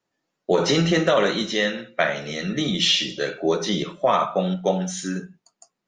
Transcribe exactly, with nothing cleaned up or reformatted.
我今天到了一间百年历史的国际化工公司。